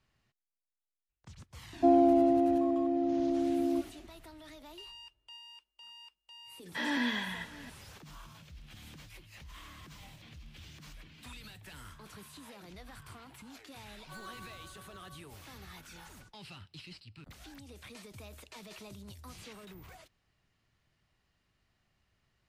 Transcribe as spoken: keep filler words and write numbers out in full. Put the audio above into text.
Vous pouvez pas éteindre le réveil? C'est le tous les matins, entre six heures et neuf heures trente, Mickaël vous réveille sur Fun Radio. Fun Radio. Enfin, il fait ce qu'il peut. Fini les prises de tête avec la ligne anti-relou.